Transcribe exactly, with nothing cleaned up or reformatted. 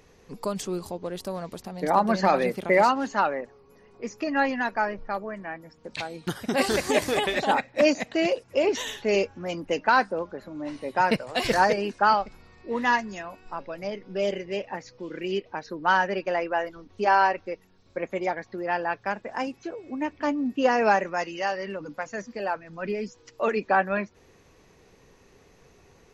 con su hijo. Por esto, bueno, pues también... Pero vamos a ver, pero vamos a ver. Es que no hay una cabeza buena en este país. O sea, este, este mentecato, que es un mentecato, se ha dedicado un año a poner verde, a escurrir a su madre, que la iba a denunciar, que prefería que estuviera en la cárcel. Ha hecho una cantidad de barbaridades. Lo que pasa es que la memoria histórica no es